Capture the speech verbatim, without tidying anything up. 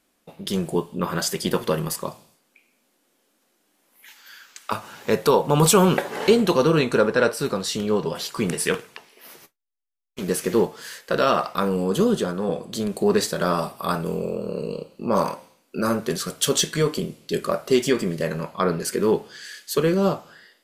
銀行の話って聞いたことありますか？あ、えっと、まあ、もちろん、円とかドルに比べたら通貨の信用度は低いんですよ。いいんですけど、ただ、あの、ジョージアの銀行でしたら、あの、まあ、なんていうんですか、貯蓄預金っていうか、定期預金みたいなのあるんですけど、それが、